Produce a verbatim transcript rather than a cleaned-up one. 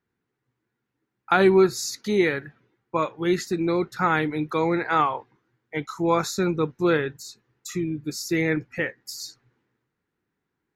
I was scared, but wasted no time in going out and crossing the bridge to the sand pits.